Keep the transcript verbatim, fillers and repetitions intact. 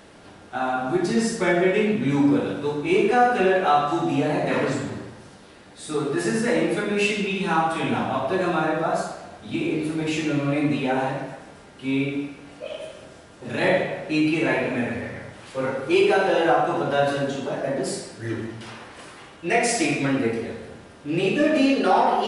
which is painted in blue color. तो A का colour आपको दिया है that is blue. So this is the information we have till now. अब तक हमारे पास ये information उन्होंने दिया है कि red A के right में रहेगा और A का कलर आपको पता चल चुका है that is blue. Next statement देखिए. Neither D nor E